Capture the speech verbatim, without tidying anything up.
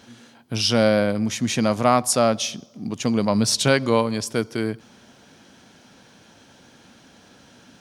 że musimy się nawracać, bo ciągle mamy z czego, niestety.